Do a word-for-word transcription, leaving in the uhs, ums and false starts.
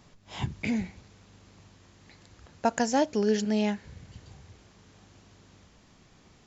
показать лыжные